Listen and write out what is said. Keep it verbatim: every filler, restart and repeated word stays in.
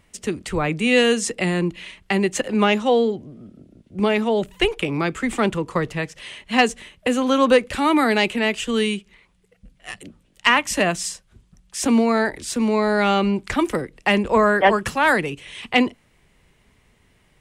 to, to ideas, and and it's my whole my whole thinking, my prefrontal cortex has is a little bit calmer, and I can actually access some more some more um, comfort and or That's- or clarity. And